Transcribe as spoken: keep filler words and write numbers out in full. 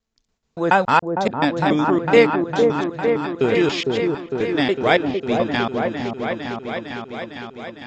I would take that through right now, right now, right now, right now, right now, right now, right now.